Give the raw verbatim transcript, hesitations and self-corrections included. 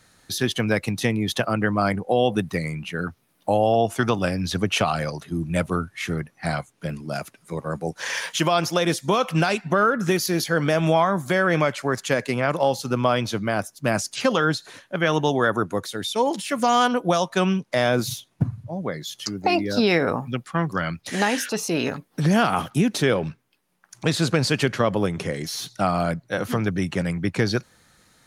system that continues to undermine all the danger, all through the lens of a child who never should have been left vulnerable. Siobhan's latest book, Nightbird. This is her memoir, very much worth checking out. Also, The Minds of Mass, Mass Killers, available wherever books are sold. Siobhan, welcome as always to the, Thank you. Uh, the program. Nice to see you. Yeah, you too. This has been such a troubling case uh, from the beginning because it